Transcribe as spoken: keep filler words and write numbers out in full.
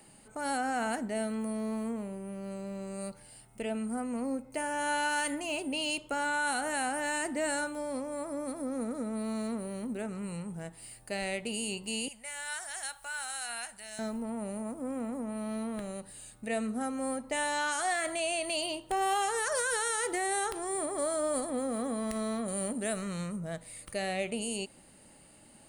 పాదము బ్రహ్మము తానే నీ పాదము బ్రహ్మ కడిగిన పాదము బ్రహ్మము తానే నీ పాదము బ్రహ్మ కడి